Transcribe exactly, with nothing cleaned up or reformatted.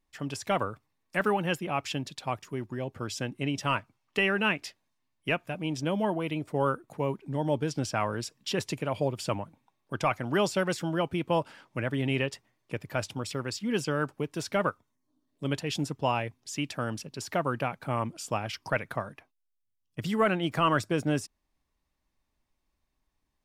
From Discover, everyone has the option to talk to a real person anytime, day or night. Yep, that means no more waiting for, quote, normal business hours just to get a hold of someone. We're talking real service from real people whenever you need it. Get the customer service you deserve with Discover. Limitations apply. See terms at discover.com slash credit card. If you run an e-commerce business,